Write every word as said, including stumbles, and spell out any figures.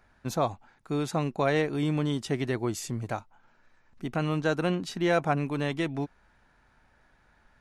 면서 그 성과에 의문이 제기되고 있습니다. 비판론자들은 시리아 반군에게 무